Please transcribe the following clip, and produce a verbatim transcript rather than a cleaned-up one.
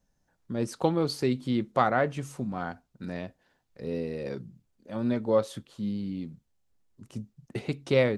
Mas como eu sei que parar de fumar, né, é, é um negócio que, que requer